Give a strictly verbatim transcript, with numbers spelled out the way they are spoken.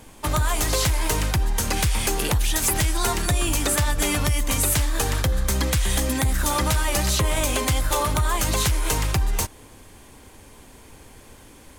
Я вже встигла в них задивитися, не ховай очей, не ховай очей.